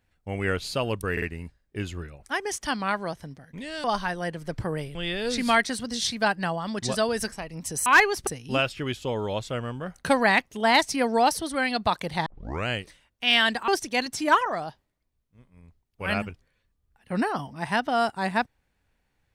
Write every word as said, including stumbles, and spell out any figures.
when we are celebrating Israel. I miss Tamar Rothenberg. Yeah. A highlight of the parade. He is. She marches with the Shivat Noam, which Le- is always exciting to see. I was see. Last year we saw Ross, I remember. Correct. Last year Ross was wearing a bucket hat. Right. And I was to get a tiara. Mm-mm. What I happened? I don't know. I have a I have